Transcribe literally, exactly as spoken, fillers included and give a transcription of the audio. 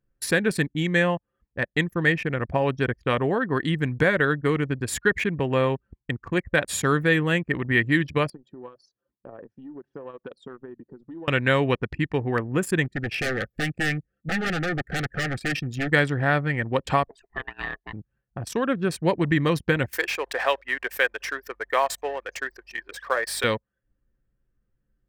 send us an email at information at apologetics dot org, or even better, go to the description below and click that survey link. It would be a huge blessing to us uh, if you would fill out that survey, because we want to know what the people who are listening to the show are thinking. We want to know the kind of conversations you guys are having and what topics are coming up, and uh, sort of just what would be most beneficial to help you defend the truth of the gospel and the truth of Jesus Christ. So